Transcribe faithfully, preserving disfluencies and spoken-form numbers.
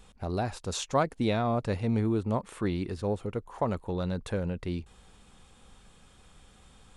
Alas, to strike the hour to him who is not free is also to chronicle an eternity.